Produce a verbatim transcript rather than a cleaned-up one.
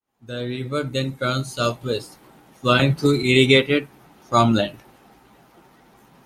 The river then turns southwest, flowing through irrigated farmland.